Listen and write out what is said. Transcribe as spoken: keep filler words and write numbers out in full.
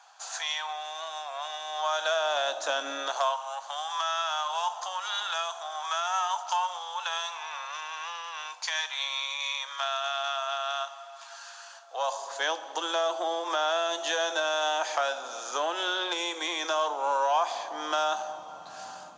ولا تنهرهما وقل لهما قولا كريما واخفض لهما جناح الذل من الرحمة